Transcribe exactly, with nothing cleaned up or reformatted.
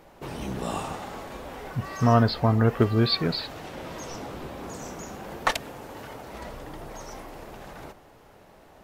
Minus one rip with Lucius.